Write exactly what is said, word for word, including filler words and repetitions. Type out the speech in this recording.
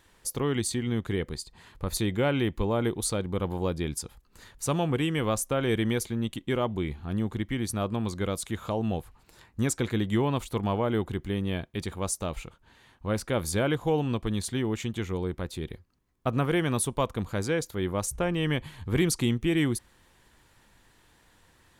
строили сильную крепость. По всей Галлии пылали усадьбы рабовладельцев. В самом Риме восстали ремесленники и рабы. Они укрепились на одном из городских холмов. Несколько легионов штурмовали укрепления этих восставших. Войска взяли холм, но понесли очень тяжелые потери. Одновременно с упадком хозяйства и восстаниями в Римской империи